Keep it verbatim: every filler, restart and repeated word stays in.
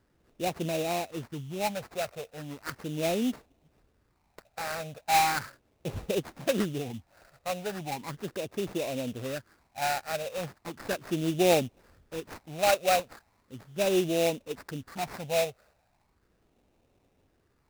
Yakima Air is the warmest jacket on the Atom range, and uh, it's, it's very warm. I'm really warm. I've just got a t-shirt on under here, uh, and it is exceptionally warm. It's lightweight, it's very warm, it's compressible.